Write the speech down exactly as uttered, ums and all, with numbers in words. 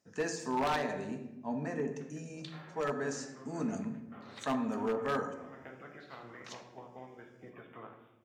This variety omitted E pluribus unum from the revert.